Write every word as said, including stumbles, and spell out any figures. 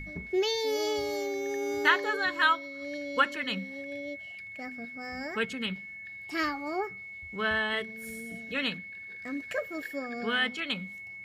Me. That doesn't help. What's your name? Christopher. What's your name? Towel. What's your name? I'm Christopher. What's your name?